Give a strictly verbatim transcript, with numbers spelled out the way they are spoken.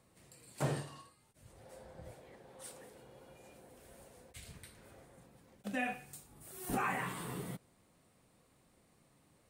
Then fire!